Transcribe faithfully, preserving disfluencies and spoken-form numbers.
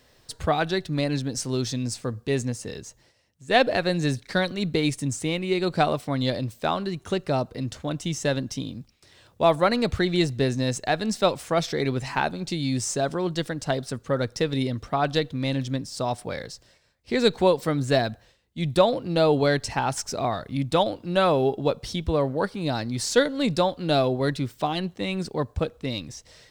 project management solutions for businesses. Zeb Evans is currently based in San Diego, California, and founded ClickUp in twenty seventeen. While running a previous business, Evans felt frustrated with having to use several different types of productivity and project management softwares. Here's a quote from Zeb. "You don't know where tasks are. You don't know what people are working on. You certainly don't know where to find things or put things.